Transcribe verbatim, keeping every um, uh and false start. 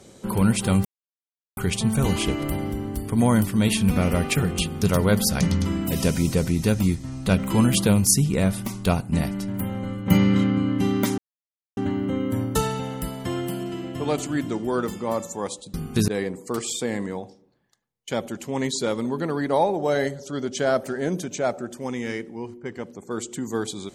Cornerstone Christian Fellowship. For more information about our church, visit our website at w w w dot cornerstone c f dot net. Well, let's read the Word of God for us today in First Samuel chapter twenty-seven. We're going to read all the way through the chapter into chapter twenty-eight. We'll pick up the first two verses.